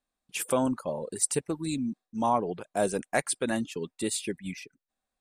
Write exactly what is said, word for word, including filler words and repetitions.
Each phone call is typically modeled as an exponential distribution.